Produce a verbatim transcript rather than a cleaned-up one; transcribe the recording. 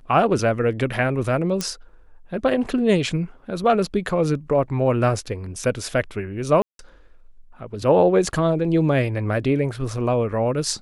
I was ever a good hand with animals, and by inclination, as well as because it brought more lasting and satisfactory results, I was always kind and humane in my dealings with the lower orders.